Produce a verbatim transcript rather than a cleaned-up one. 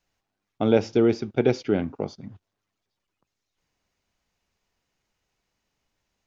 unless there is a pedestrian crossing.